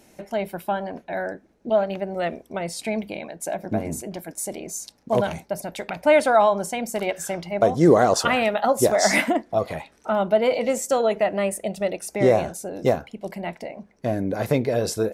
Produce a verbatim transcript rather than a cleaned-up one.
I play for fun, and, or well, and even the, my streamed game, it's everybody's mm-hmm. in different cities. Well, okay. no, that's not true. My players are all in the same city at the same table. But you are elsewhere. I am elsewhere. Yes. Okay. um, but it, it is still like that nice intimate experience yeah. of yeah. people connecting. And I think as the